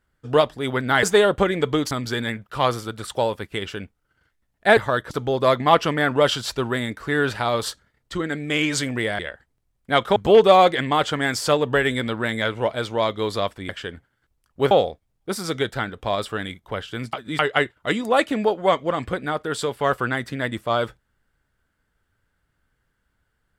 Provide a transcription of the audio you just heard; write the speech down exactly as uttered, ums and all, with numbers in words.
abruptly when night. As they are putting the boots comes in and causes a disqualification. Ed Hart cuts the Bulldog. Macho Man rushes to the ring and clears house to an amazing reaction. Now, Bulldog and Macho Man celebrating in the ring as Raw, as Raw goes off the action. With Cole, this is a good time to pause for any questions. Are, are, are you liking what, what what I'm putting out there so far for nineteen ninety-five?